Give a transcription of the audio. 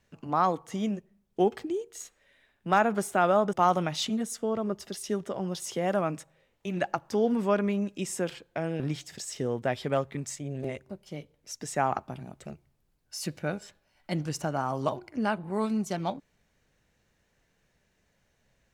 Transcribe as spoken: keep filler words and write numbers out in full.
maal tien ook niet. Maar er bestaan wel bepaalde machines voor om het verschil te onderscheiden. Want in de atoomvorming is er een lichtverschil dat je wel kunt zien met okay. speciale apparaten. Super. En bestaat dat al lang, lab-grown diamant?